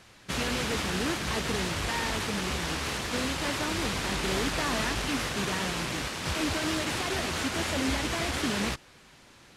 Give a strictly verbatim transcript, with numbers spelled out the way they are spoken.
Acciones de salud acreditadas en el país. Clínicas Downey, acreditada, inspirada en ti. En tu aniversario de éxito celular Galaxy M